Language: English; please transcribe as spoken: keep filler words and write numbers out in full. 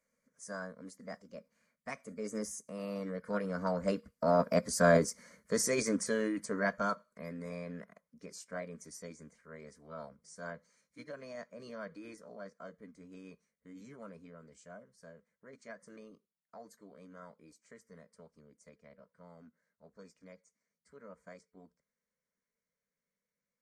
So I'm just about to get back to business and recording a whole heap of episodes for season two to wrap up, and then get straight into season three as well. So if you've got any, any ideas, always open to hear who you want to hear on the show. So reach out to me. Old school email is tristan at talking with t k dot com, or please connect Twitter or Facebook.